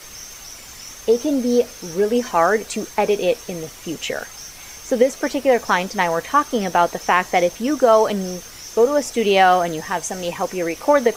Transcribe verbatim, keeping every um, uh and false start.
it can be really hard to edit it in the future. So this particular client and I were talking about the fact that if you go and you go to a studio and you have somebody help you record the